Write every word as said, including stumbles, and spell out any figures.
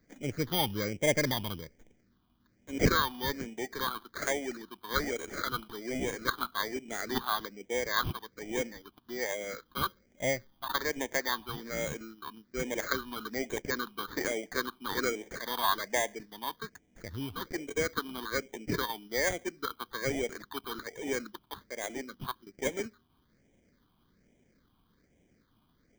الخطاب يعني ثلاث ارباع درجات. المرة الله من بكرة هتتحول وتتغير الحالة الجوية اللي احنا اتعودنا عليها على مدار عشرة ايام او اسبوع فات. اه تعرضنا طبعا زي ما زي ما لاحظنا لموجة كانت دافئة وكانت مائلة للحرارة على بعض المناطق. صحيح. لكن بداية من الغد ان شاء الله هتبدأ تتغير الكتل الهوائية اللي بتأثر علينا بشكل كامل.